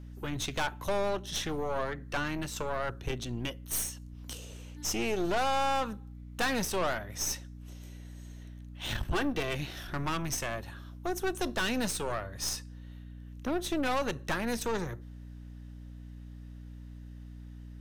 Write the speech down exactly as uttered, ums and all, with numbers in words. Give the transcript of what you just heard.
When she got cold, she wore dinosaur pigeon mitts. She loved dinosaurs. One day, her mommy said, "What's with the dinosaurs? Don't you know that dinosaurs are